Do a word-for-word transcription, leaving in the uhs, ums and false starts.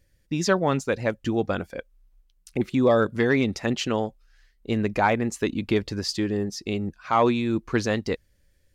These are ones that have dual benefit. If you are very intentional in the guidance that you give to the students, in how you present it,